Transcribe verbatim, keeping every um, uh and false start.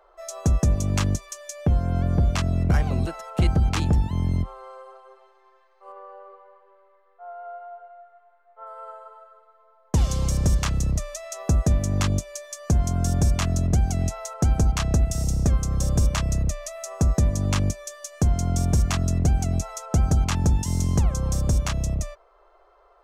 I'm a little kid beat.